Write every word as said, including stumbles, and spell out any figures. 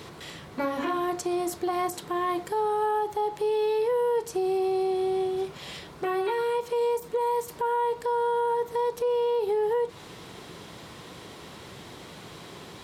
My heart is blessed by God, the beauty. My life is blessed by God, the deity.